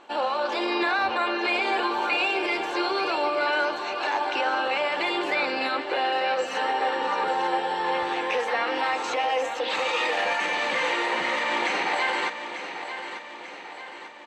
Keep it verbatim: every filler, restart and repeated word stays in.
Holding up my middle finger to the world, fuck your ribbons and your pearls, 'cause I'm not just a pretty girl.